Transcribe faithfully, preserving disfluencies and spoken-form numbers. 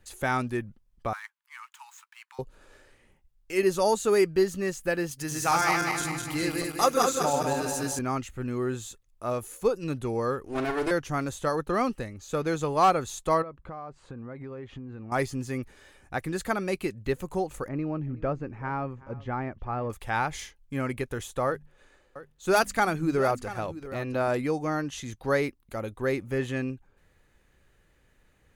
It's founded by, you know, Tulsa people. It is also a business that is designed to give other small businesses and entrepreneurs a foot in the door whenever they're trying to start with their own thing. So there's a lot of startup costs and regulations and licensing that can just kind of make it difficult for anyone who doesn't have a giant pile of cash, you know, to get their start. So that's kind of who they're out to help. And uh, you'll learn she's great, got a great vision.